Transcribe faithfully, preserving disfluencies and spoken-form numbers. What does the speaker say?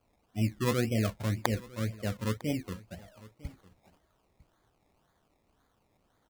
and cierre de los conciertos de otro tiempo.